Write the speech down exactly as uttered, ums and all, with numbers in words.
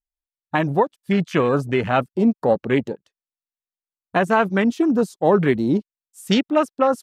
and what features they have incorporated. As I have mentioned this already, C plus plus